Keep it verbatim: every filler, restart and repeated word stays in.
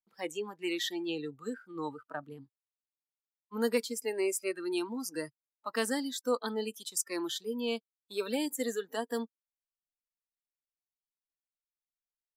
необходимо для решения любых новых проблем. Многочисленные исследования мозга показали, что аналитическое мышление является результатом